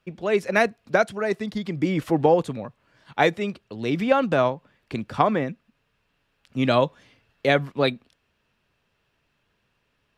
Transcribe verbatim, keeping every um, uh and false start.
he plays, and that that's what I think he can be for Baltimore. I think Le'Veon Bell can come in, you know, every, like